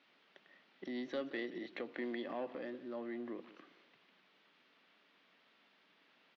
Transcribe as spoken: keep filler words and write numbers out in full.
Elizabeth is dropping me off at Loring Road.